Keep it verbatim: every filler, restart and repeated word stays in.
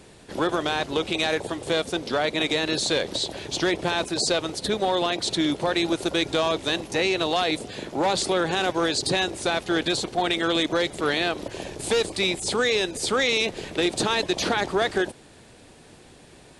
River Mat looking at it from fifth, and Dragon again is sixth. Straight Path is seventh. Two more lengths to Party with the Big Dog. Then Day in a Life. Rustler Hanover is tenth after a disappointing early break for him. fifty-three and three. They've tied the track record.